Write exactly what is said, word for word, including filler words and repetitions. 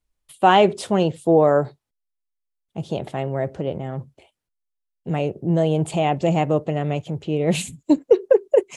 five twenty-four. I can't find where I put it now. My million tabs I have open on my computer.